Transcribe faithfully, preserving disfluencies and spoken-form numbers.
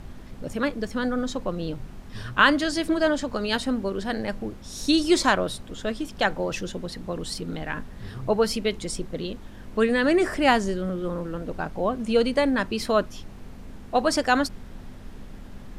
Το θέμα, το θέμα είναι το νοσοκομείο. Mm. Αν Τζοζεφ μου τα νοσοκομεία σου μπορούσαν να έχουν χίλιους αρρώστους, όχι διακόσιους όπως μπορούν σήμερα, mm. όπως είπε και εσύ πριν, μπορεί να μην χρειάζεται τον ούλον το κακό, διότι ήταν να πεις ότι όπως έκανα